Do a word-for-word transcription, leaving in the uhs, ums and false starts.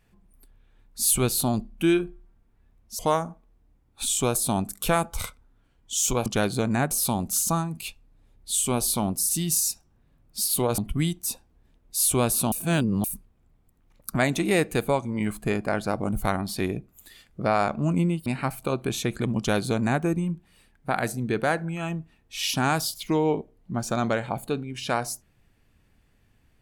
soixante-deux trois soixante-quatre soixante-cinq soixante-six soixante-huit soixante-neuf. و اینجا یه اتفاقی میفته در زبان فرانسه و اون اینه که هفتاد به شکل مجزا نداریم و از این به بعد میایم شصت رو مثلا برای هفتاد میگیم شصت